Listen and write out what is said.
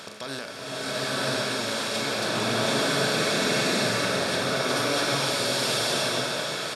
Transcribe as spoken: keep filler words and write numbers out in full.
طلع